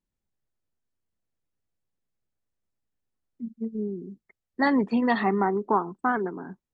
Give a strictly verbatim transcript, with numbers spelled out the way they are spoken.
嗯，那你听的还蛮广泛的嘛。